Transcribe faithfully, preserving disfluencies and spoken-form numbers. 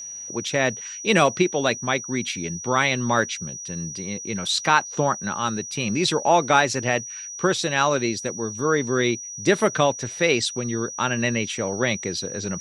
which had, you know, people like Mike Ricci and Brian Marchment and, you know, Scott Thornton on the team. These are all guys that had personalities that were very, very difficult to face when you're on an N H L rink as, a, as an